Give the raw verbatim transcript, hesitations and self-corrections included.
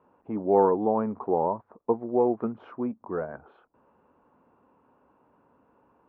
He wore a loincloth of woven sweetgrass.